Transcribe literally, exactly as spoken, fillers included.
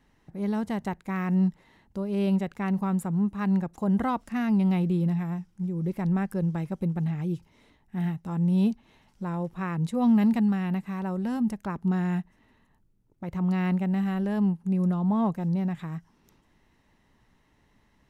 แล้วจะจัดการตัวเองจัดการความสัมพันธ์กับคนรอบข้างยังไงดีนะคะอยู่ด้วยกันมากเกินไปก็เป็นปัญหาอีกอ่าตอนนี้เราผ่านช่วงนั้นกันมานะคะเราเริ่มจะกลับมาไปทำงานกันนะคะเริ่ม New Normal กันเนี่ยนะคะ